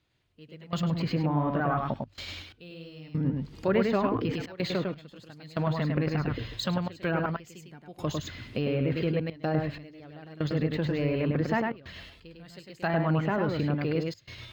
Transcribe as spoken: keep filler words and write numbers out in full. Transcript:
Y tenemos muchísimo trabajo. Eh, por eso, quizá por eso nosotros también somos empresa, somos el programa que sin tapujos eh, defiende y hablar de los derechos del empresario, que no es el que está demonizado, sino que es